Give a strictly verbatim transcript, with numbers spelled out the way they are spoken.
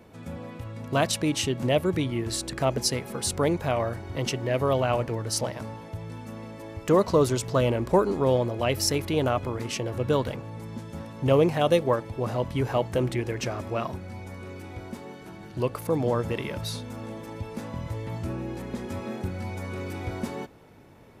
Latch speed should never be used to compensate for spring power and should never allow a door to slam. Door closers play an important role in the life safety and operation of a building. Knowing how they work will help you help them do their job well. Look for more videos.